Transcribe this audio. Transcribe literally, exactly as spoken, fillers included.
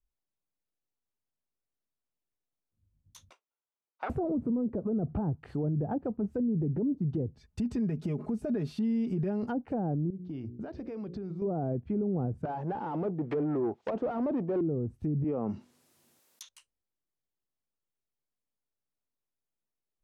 Hassan Usman Katsina Park, wanda aka fi sani da Gamji Gate, titin da ke kusa da shi idan aka miƙe za ta kai mutum zuwa filin wasa na Ahmadu Bello, wato Ahmadu Bello Stadium.